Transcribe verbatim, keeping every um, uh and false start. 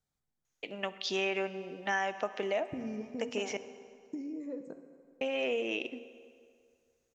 No quiero nada de papeleo. Sí, es ¿De qué esa. dice? Sí, es esa. Ey,